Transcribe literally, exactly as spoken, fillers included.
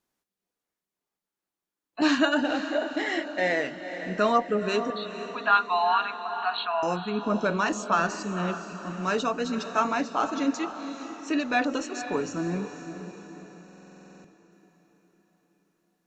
É, então aproveita de cuidar agora, enquanto tá jovem, enquanto é mais fácil, né? Porque quanto mais jovem a gente tá, mais fácil a gente se liberta dessas coisas, né?